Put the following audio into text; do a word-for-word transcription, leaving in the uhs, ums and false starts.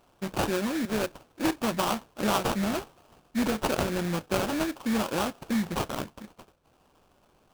Erzählung wird Eva Lasner wieder zu einem modernen Kurort umgestaltet.